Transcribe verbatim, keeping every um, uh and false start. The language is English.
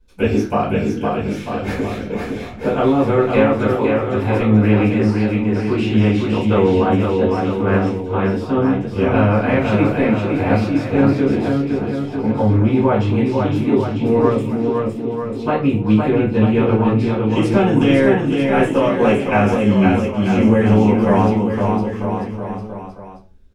His body, his body, his body, his body. But I love her character for having really this, really this appreciation of the light that left behind the sun. Yeah. Uh, I actually think she has these characters on rewatching it. He feels more, more, more, slightly weaker than the other ones. He's kind of there. I thought like as a, as he wears a little cross, cross, cross, cross.